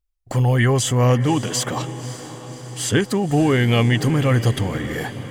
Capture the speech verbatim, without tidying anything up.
この様子はどうですか？正当防衛が認められたとはいえ